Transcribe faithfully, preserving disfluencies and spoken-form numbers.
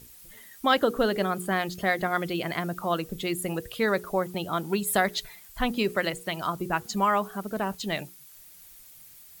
Michael Quilligan on sound, Claire Darmody and Emma Cawley producing, with Ciara Courtney on research. Thank you for listening. I'll be back tomorrow. Have a good afternoon.